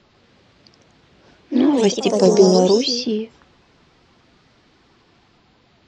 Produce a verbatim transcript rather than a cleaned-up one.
Новости по Белоруссии.